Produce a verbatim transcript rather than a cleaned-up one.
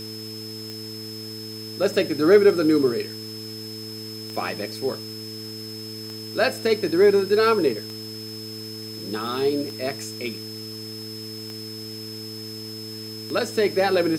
Let's take the derivative of the numerator, five x four. Let's take the derivative of the denominator, nine x eight. Let's take that limit